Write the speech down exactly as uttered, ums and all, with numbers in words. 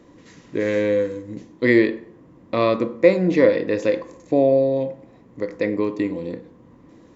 then okay wait uh the bench right there's like four rectangle thing on it